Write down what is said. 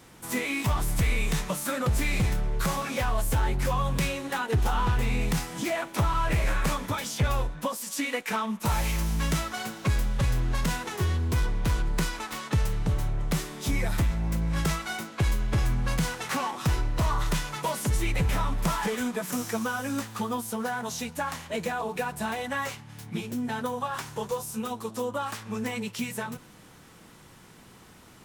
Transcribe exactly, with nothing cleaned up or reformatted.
T ボス T ボスの T 今夜は最高みんなでパーティー Yeah パーティー乾杯しようボス T で乾杯 Yeah ボス T で乾杯夜が深まるこの空の下笑顔が絶えないみんなのはボスの言葉胸に刻む